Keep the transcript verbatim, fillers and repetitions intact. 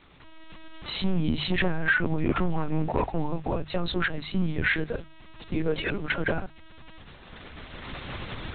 新沂西站是位于中华民国共和国江苏省新沂市的一个铁路车站。